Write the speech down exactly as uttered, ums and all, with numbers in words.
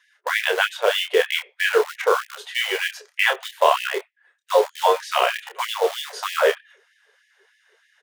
right? And that's how you get a better return. Those two units amplify alongside. If you push alongside,